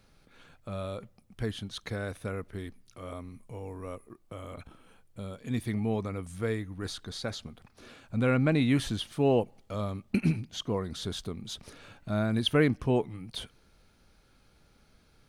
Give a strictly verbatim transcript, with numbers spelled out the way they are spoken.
uh, patient's care therapy um, or uh, uh, uh, anything more than a vague risk assessment. And there are many uses for um, scoring systems, and it's very important